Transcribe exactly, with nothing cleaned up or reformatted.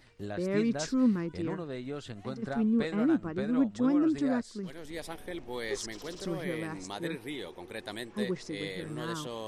las tiendas. En uno de ellos se encuentra Pedro Arán. Pedro, muy buenos días. Buenos días, Ángel. Pues me encuentro en Madrid Río, concretamente en uno de esos